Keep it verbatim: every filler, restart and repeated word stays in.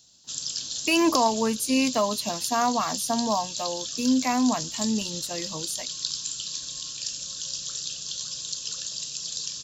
邊個會知道長沙灣深旺道邊間雲吞麵最好食